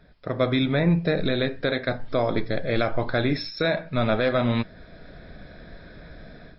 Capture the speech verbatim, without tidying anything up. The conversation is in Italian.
Probabilmente le lettere cattoliche e l'Apocalisse non avevano un